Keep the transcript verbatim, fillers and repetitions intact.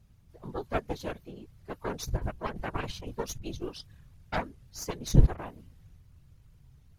envoltat de jardí que consta de planta baixa i dos pisos amb semisoterrani.